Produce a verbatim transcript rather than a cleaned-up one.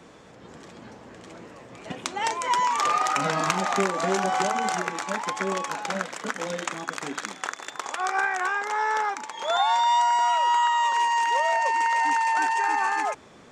Mister David Jones, you will take the field of the triple A competition. All right, Hiram!